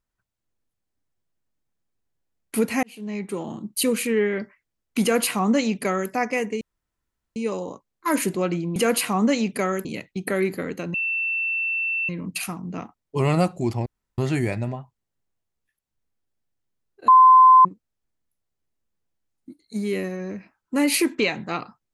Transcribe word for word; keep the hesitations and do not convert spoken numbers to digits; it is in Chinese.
不太是那种，就是比较长的一根儿，大概得有二十多厘米，比较长的一根儿，也一根儿一根儿的那那种长的。我说那骨头都是圆的吗？也那是扁的。